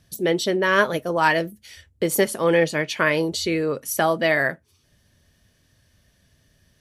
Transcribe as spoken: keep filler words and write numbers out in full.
mentioned that, like a lot of business owners are trying to sell their